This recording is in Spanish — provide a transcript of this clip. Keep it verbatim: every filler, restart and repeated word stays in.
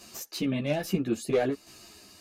chimeneas industriales